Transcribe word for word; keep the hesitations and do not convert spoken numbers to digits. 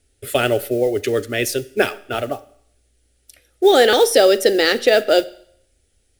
the Final Four with George Mason? No, not at all. Well, and also it's a matchup of